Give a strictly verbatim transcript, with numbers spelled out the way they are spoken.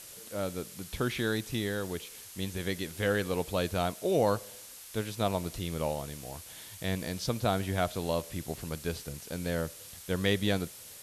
uh, the, the tertiary tier, which means they get very little play time, or they're just not on the team at all anymore. And and sometimes you have to love people from a distance, and they're they're maybe on the